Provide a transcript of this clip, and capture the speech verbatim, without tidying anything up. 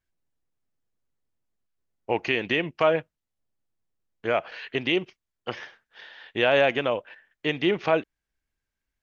Okay, in dem Fall, ja, in dem, ja, ja, genau. In dem Fall